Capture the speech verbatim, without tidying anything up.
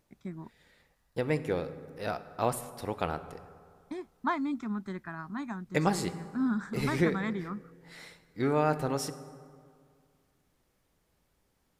敬語。いや、免許、いや、合わせて取ろうかなって。え、前免許持ってるから、前が運転え、マジ？うん、前が乗れるよ。うわー、楽しい。